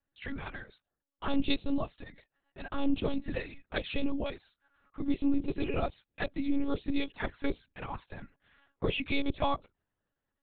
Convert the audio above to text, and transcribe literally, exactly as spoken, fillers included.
Street Matters. I'm Jason Lustig, and I'm joined today by Shana Weiss, who recently visited us at the University of Texas at Austin, where she gave a talk